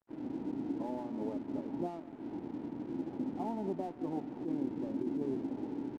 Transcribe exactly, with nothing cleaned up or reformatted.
on the website. Now, I want to go back to the whole spinning thing because